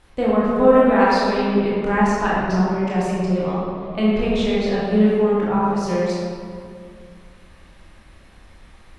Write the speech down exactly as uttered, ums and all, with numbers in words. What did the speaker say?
There were photographs framed in brass buttons on her dressing table, and pictures of uniformed officers